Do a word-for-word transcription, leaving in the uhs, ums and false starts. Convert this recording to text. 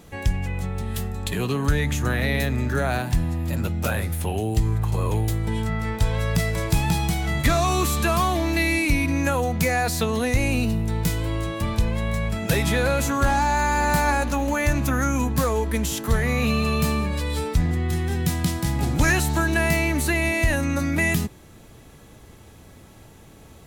till the rigs ran dry and the bank foreclosed. Ghosts don't need no gasoline, they just ride the wind through broken screens. Whisper names in the mid